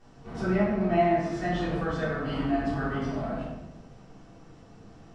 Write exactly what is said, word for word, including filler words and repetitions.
So the Epic Man is essentially the first ever vegan men's wear retail.